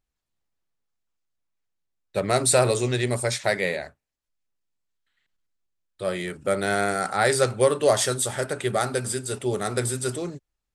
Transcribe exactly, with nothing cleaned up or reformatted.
تمام، سهل اظن دي ما فيهاش حاجة يعني. طيب انا عايزك برضو عشان صحتك يبقى عندك زيت زيتون، عندك زيت زيتون؟